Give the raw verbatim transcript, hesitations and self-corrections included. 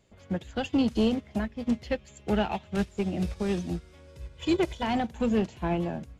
mit frischen Ideen, knackigen Tipps oder auch würzigen Impulsen. Viele kleine Puzzleteile